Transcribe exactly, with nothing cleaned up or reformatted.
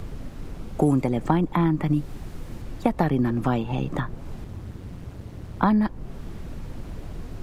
Kuuntele vain ääntäni ja tarinan vaiheita. Anna